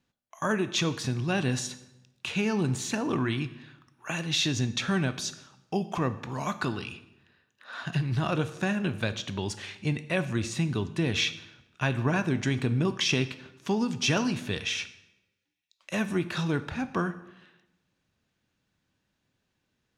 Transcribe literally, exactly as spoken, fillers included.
artichokes and lettuce, kale and celery, radishes and turnips, okra, broccoli. I'm not a fan of vegetables in every single dish. I'd rather drink a milkshake full of jellyfish. Every color pepper.